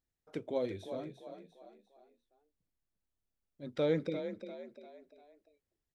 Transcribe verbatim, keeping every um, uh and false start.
اكتب كويس، فاهم؟ انت انت